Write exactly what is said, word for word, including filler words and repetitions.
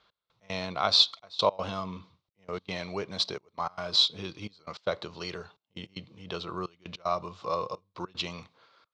And I, I saw him, you know, again, witnessed it with my eyes. He, he's an effective leader. He, he, he does a really good job of, uh, of bridging